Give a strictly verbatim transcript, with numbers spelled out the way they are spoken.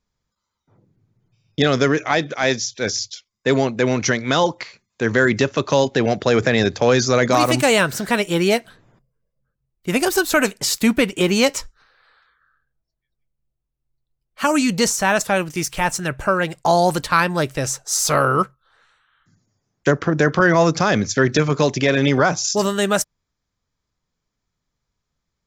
You know, the I I just they won't they won't drink milk. They're very difficult. They won't play with any of the toys that I got them. What do you think them. I am? Some kind of idiot? Do you think I'm some sort of stupid idiot? How are you dissatisfied with these cats and they're purring all the time like this, sir? They're pur- they're purring all the time. It's very difficult to get any rest. Well, then they must